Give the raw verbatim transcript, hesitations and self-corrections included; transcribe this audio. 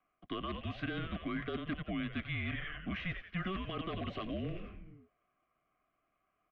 ताना दुसऱ्याक दुखयतात तें पळयतकीर अशी तिडक मारता म्हूण सांगू.